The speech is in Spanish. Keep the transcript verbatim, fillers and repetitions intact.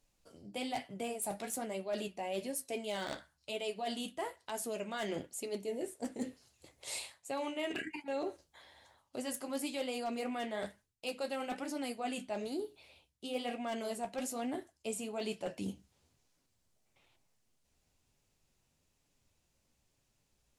de, la, de esa persona igualita a ellos tenía, era igualita a su hermano, ¿sí me entiendes? O sea, un enredo. O sea, es como si yo le digo a mi hermana, encontré una persona igualita a mí y el hermano de esa persona es igualita a ti.